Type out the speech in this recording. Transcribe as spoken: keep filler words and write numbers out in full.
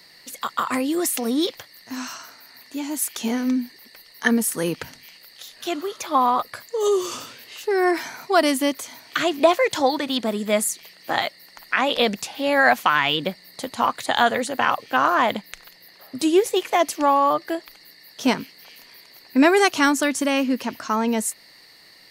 Are you asleep? Oh, yes, Kim. I'm asleep. Can we talk? Oh, sure. What is it? I've never told anybody this, but I am terrified to talk to others about God. Do you think that's wrong? Kim, remember that counselor today who kept calling us